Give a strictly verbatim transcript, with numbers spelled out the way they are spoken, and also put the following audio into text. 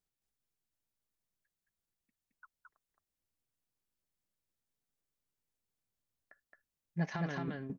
那他们